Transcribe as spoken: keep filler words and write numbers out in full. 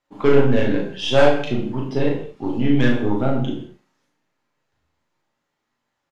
Colonel Jacques Boutet au numéro vingt-deux.